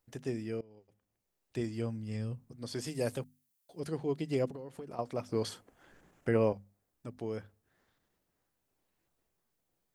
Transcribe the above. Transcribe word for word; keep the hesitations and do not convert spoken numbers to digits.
¿Te, te dio, te dio miedo? No sé si ya este otro juego que llegué a probar fue el Outlast dos, pero no pude.